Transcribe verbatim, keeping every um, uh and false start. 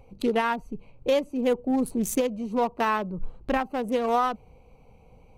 tirasse esse recurso e ser deslocado para fazer obra